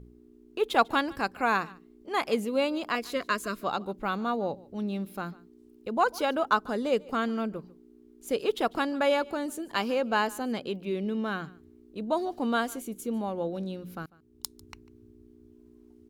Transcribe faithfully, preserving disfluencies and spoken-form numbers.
Itwa kwan kakra na eziwenyi ache asafo agoprama wo unyimfa. Ebotua do akwale kwan no do. Se itwa kwan baya kwansin aheba asa na eduonum a, ibo ho koma sisiti mall wo unyimfa.